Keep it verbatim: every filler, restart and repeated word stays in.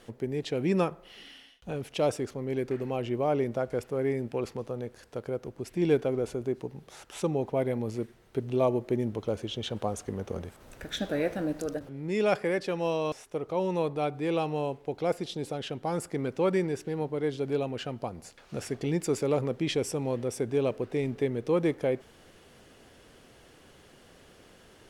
Peneča vina. Včasih smo imeli tudi doma živali in take stvari in pol smo to nek takrat opustili, tako da se zdaj samo ukvarjamo z pridelavo penin po klasični šampanjski metodi. Kakšna pa je ta metoda? Mi lahko rečemo strokovno, da delamo po klasični šampanjski metodi, ne smemo pa reči, da delamo šampanjc. Na steklenico se lahko napiše samo, da se dela po tej in tej metodi, kaj